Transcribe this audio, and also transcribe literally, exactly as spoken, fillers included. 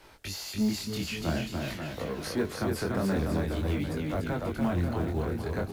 пессимистичная. Свет в конце тоннеля найти не видит. А как вот в маленьком городе, как